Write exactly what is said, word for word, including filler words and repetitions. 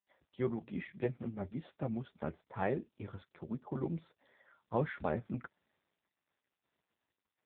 Theologiestudenten und Magister mussten als Teil ihres Curriculums ausschweifend